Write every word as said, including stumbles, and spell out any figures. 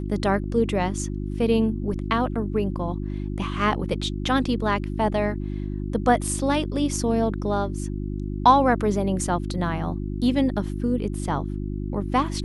the dark blue dress fitting without a wrinkle, the hat with its jaunty black feather, the but slightly soiled gloves, all representing self-denial, even of food itself, were vast